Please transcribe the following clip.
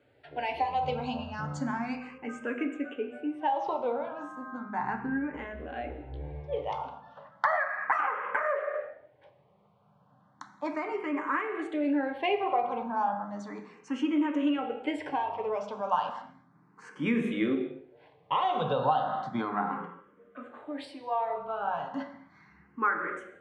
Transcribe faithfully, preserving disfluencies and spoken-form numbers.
When I found out they were hanging out tonight, I snuck into Casey's house while Dora was in the bathroom and like, you know. If anything, I was doing her a favor by putting her out of her misery, so she didn't have to hang out with this clown for the rest of her life. Excuse you? I am a delight to be around. Of course you are, bud. Margaret,